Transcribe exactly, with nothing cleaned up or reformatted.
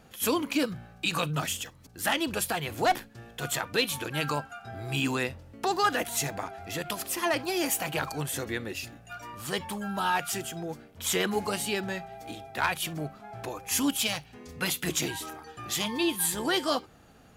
cunkiem i godnością. Zanim dostanie w łeb, to trzeba być do niego miły. Pogadać trzeba, że to wcale nie jest tak, jak on sobie myśli. Wytłumaczyć mu, czemu go zjemy i dać mu poczucie bezpieczeństwa, że nic złego